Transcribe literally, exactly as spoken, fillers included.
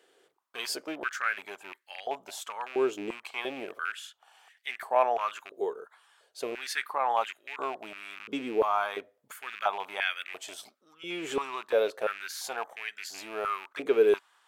Basically, we're trying to go through all of the Star Wars new canon universe in chronological order. So when we say chronological order, we mean B B Y, Before the Battle of Yavin, which is usually looked at as kind of the center point, this zero. Think of it as